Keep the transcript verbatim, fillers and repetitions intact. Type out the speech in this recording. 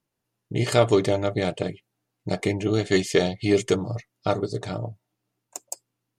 Ni chafwyd anafiadau nac unrhyw effeithiau hirdymor arwyddocaol.